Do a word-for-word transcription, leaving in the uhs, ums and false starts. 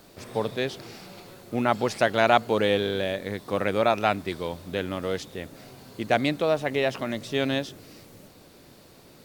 Transportes, una apuesta clara por el eh, corredor atlántico del noroeste y también todas aquellas conexiones